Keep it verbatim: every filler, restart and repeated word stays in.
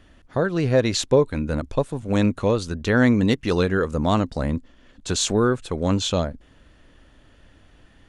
Hardly had he spoken than a puff of wind caused the daring manipulator of the monoplane to swerve to one side.